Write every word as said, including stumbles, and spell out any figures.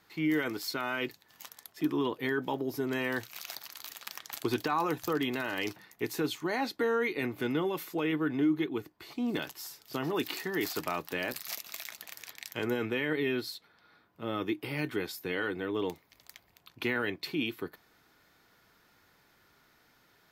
here on the side. See the little air bubbles in there? It was a dollar thirty-nine. It says raspberry and vanilla flavor nougat with peanuts. So I'm really curious about that. And then there is uh, the address there and their little guarantee for